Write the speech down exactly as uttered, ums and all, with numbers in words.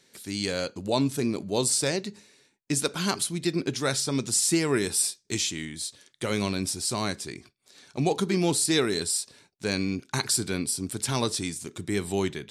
The, uh, the one thing that was said is that perhaps we didn't address some of the serious issues going on in society. And what could be more serious than accidents and fatalities that could be avoided?